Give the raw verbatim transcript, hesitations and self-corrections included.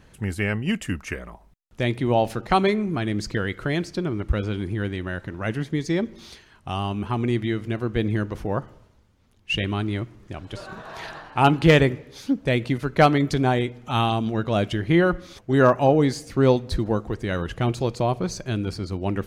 Museum YouTube channel. Thank you all for coming. My name is Gary Cranston. I'm the president here of the American Writers Museum. Um, how many of you have never been here before? Shame on you. No, I'm just, I'm kidding. Thank you for coming tonight. Um, we're glad you're here. We are always thrilled to work with the Irish Consulate's office, and this is a wonderful